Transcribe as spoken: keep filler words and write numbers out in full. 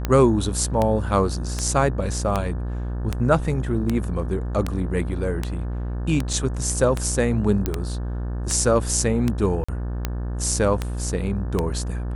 Rows of small houses, side by side, with nothing to relieve them of their ugly regularity, each with the self-same windows, the self-same door, the self-same doorstep.